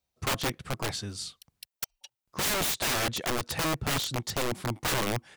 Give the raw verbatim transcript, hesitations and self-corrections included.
project progresses. Group stage and the ten-person team from Broome